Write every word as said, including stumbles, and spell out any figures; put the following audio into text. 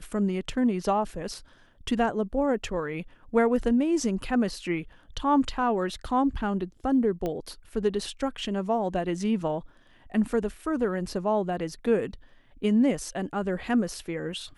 from the attorney's office to that laboratory where, with amazing chemistry, Tom Towers compounded thunderbolts for the destruction of all that is evil, and for the furtherance of all that is good, in this and other hemispheres.